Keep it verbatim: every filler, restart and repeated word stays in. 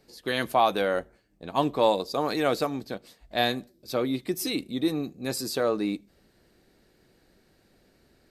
his grandfather, an uncle, someone, you know, someone, and so you could see you didn't necessarily